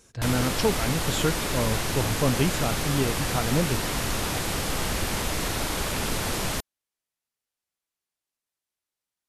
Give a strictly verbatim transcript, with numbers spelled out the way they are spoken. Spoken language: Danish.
Han har to gange forsøgt at få ham for en rigsret i, i parlamentet.